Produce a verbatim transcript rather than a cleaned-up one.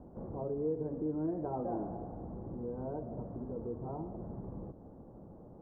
और ये घंटी में डाल दी, यह छपरी का देखा।